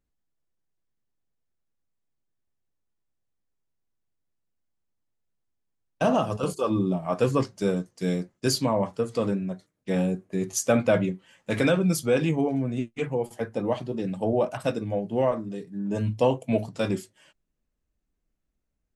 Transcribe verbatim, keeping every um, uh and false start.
لا لا، هتفضل هتفضل ت- ت- تسمع، وهتفضل انك ت- تستمتع بيه. لكن انا بالنسبه لي هو منير هو في حته لوحده، لان هو اخذ الموضوع ل- لنطاق مختلف.